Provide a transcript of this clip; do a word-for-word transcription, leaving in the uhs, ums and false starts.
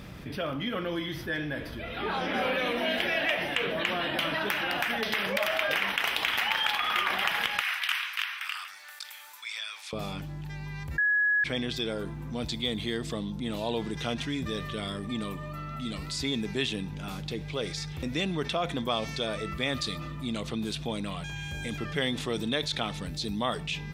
And tell them you don't know who you're standing next to. You don't know who you're standing next to. All right, Don Simpson. I'll see you again tomorrow. We have uh, trainers that are once again here from you know all over the country that are you know you know seeing the vision uh, take place. And then we're talking about uh, advancing you know from this point on and preparing for the next conference in March.